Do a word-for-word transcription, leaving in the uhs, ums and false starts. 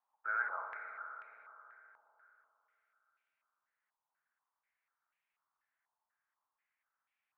Bem legal.